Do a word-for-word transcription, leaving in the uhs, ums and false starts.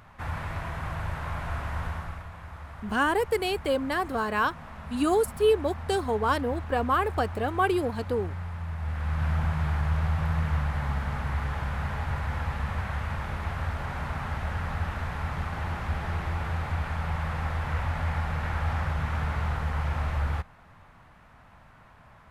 ભારતને તેમના દ્વારા યૉઝથી મુક્ત હોવાનું પ્રમાણપત્ર મળ્યું હતું.